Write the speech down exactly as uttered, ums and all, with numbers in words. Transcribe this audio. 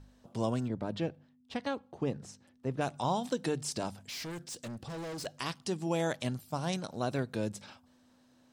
Blowing your budget? Check out Quince. They've got all the good stuff, shirts and polos, activewear, and fine leather goods,